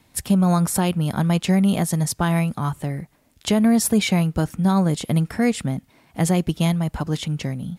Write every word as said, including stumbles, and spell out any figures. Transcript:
came alongside me on my journey as an aspiring author, generously sharing both knowledge and encouragement as I began my publishing journey.